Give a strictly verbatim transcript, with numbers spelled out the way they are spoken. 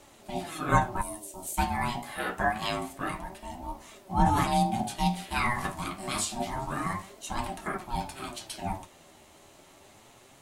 the hardware for figuring copper and fiber cable. What do I need to take care of that messenger wire so I can properly attach it to it?